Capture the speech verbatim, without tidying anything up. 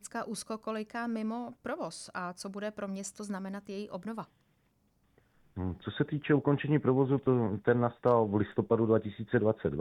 úzkokolejka mimo provoz a co bude pro město znamenat její obnova? Co se týče ukončení provozu, to, ten nastal v listopadu dva tisíce dvacet dva.